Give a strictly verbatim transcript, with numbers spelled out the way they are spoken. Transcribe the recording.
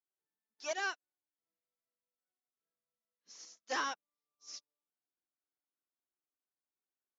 Get up! Stop!